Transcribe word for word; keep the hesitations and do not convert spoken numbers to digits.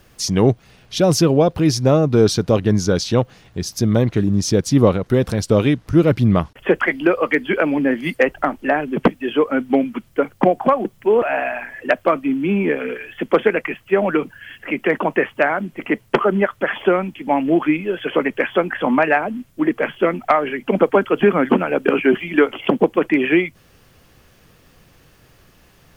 Tino. Charles Sirois, président de cette organisation, estime même que l'initiative aurait pu être instaurée plus rapidement. Cette règle-là aurait dû, à mon avis, être en place depuis déjà un bon bout de temps. Qu'on croit ou pas à la pandémie, euh, c'est pas ça la question, là. Ce qui est incontestable, c'est que les premières personnes qui vont mourir, ce sont les personnes qui sont malades ou les personnes âgées. On ne peut pas introduire un loup dans la bergerie, là, qui ne sont pas protégés.